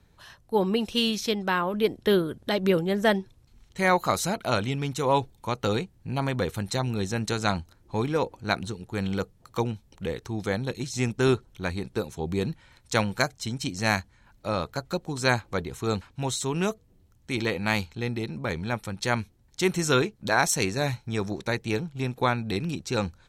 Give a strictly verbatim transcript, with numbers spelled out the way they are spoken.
của Minh Thi trên báo điện tử Đại biểu Nhân dân. Theo khảo sát ở Liên minh châu Âu, có tới năm mươi bảy phần trăm người dân cho rằng hối lộ, lạm dụng quyền lực công để thu vén lợi ích riêng tư là hiện tượng phổ biến trong các chính trị gia ở các cấp quốc gia và địa phương. Một số nước tỷ lệ này lên đến bảy mươi lăm phần trăm. Trên thế giới đã xảy ra nhiều vụ tai tiếng liên quan đến nghị trường